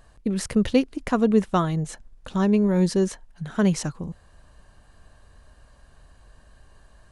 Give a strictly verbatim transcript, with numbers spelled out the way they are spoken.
It was completely covered with vines, climbing roses and honeysuckle.